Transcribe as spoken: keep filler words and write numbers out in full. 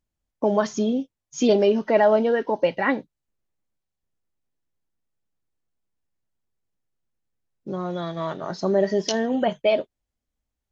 ¿Cómo así? Si él me dijo que era dueño de Copetrán. No, no, no, no, eso merece eso es un bestero.